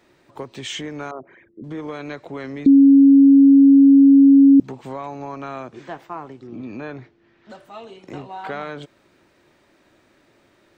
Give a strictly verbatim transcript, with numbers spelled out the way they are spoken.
Kod Tišina bilo je neku emisiju, bukvalno na... Da fali mi. Ne, ne. Da fali, da lama.